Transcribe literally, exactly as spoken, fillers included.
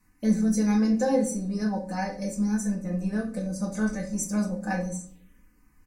El funcionamiento del silbido vocal es menos entendido que los otros registros vocales.